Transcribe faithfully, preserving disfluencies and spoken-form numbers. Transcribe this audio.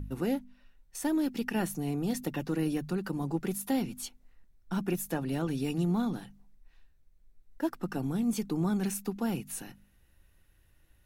В — самое прекрасное место, которое я только могу представить. А представляла я немало. Как по команде туман расступается.